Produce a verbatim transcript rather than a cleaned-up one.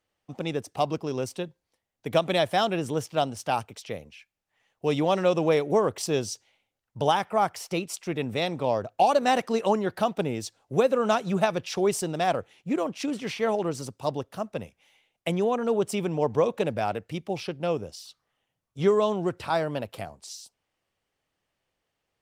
company that's publicly listed? The company I founded is listed on the stock exchange. Well, you want to know the way it works is BlackRock, State Street, and Vanguard automatically own your companies, whether or not you have a choice in the matter. You don't choose your shareholders as a public company. And you want to know what's even more broken about it? People should know this. Your own retirement accounts.